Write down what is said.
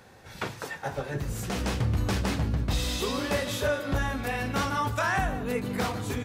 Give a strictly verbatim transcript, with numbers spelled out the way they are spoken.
Apparaît ici. Tous les chemins mènent en enfer et quand tu